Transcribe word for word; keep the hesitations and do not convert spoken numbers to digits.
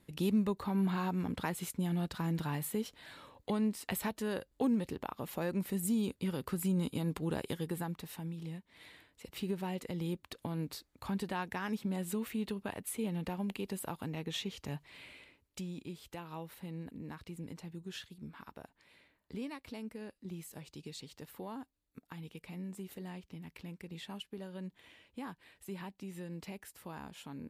gegeben bekommen haben am dreißigsten Januar dreiunddreißig. Und es hatte unmittelbare Folgen für sie, ihre Cousine, ihren Bruder, ihre gesamte Familie. Sie hat viel Gewalt erlebt und konnte da gar nicht mehr so viel drüber erzählen. Und darum geht es auch in der Geschichte, die ich daraufhin nach diesem Interview geschrieben habe. Lena Klenke liest euch die Geschichte vor. Einige kennen sie vielleicht, Lena Klenke, die Schauspielerin. Ja, sie hat diesen Text vorher schon